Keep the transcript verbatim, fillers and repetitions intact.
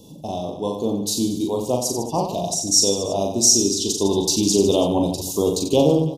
Uh, welcome to the Orthodoxical Podcast. And so uh, this is just a little teaser that I wanted to throw together